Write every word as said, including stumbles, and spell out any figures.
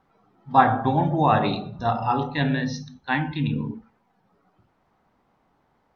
But don't worry, the alchemist continued.